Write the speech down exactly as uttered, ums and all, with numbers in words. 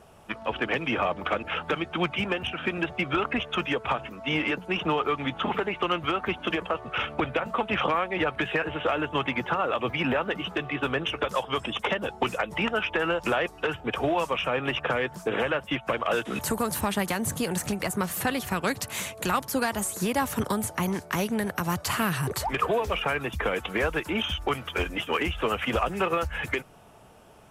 auf dem Handy haben kann, damit du die Menschen findest, die wirklich zu dir passen, die jetzt nicht nur irgendwie zufällig, sondern wirklich zu dir passen. Und dann kommt die Frage, ja, bisher ist es alles nur digital, aber wie lerne ich denn diese Menschen dann auch wirklich kennen? Und an dieser Stelle bleibt es mit hoher Wahrscheinlichkeit relativ beim Alten. Zukunftsforscher Jansky, und das klingt erstmal völlig verrückt, glaubt sogar, dass jeder von uns einen eigenen Avatar hat. Mit hoher Wahrscheinlichkeit werde ich, und äh, nicht nur ich, sondern viele andere, wenn